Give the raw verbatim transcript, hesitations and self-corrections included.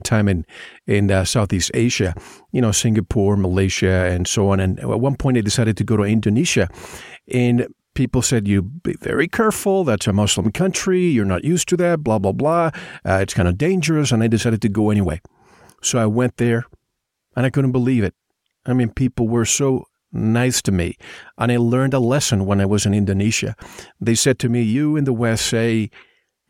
time in in uh, Southeast Asia, you know, Singapore, Malaysia, and so on. And at one point, I decided to go to Indonesia, and people said, you be very careful. That's a Muslim country. You're not used to that, blah, blah, blah. Uh, it's kind of dangerous. And I decided to go anyway. So I went there, and I couldn't believe it. I mean, people were so nice to me. And I learned a lesson when I was in Indonesia. They said to me, you in the West say,